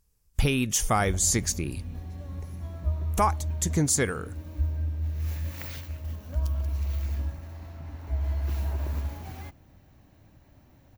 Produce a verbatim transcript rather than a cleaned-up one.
Page five sixty. Thought to consider.